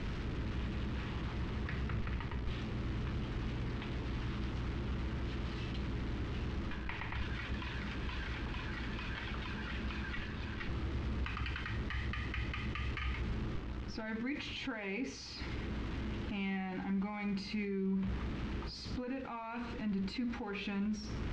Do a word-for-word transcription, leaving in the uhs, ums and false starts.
So I've reached trace, and I'm going to split it off into two portions.